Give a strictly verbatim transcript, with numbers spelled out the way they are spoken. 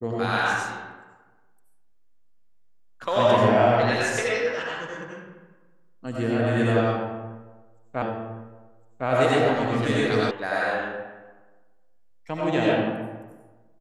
Ah, Rojas. sí. ¿Cómo? En la Allá, Z. allá, allá. Ca- Cadera como que me diga. Claro. Camboya.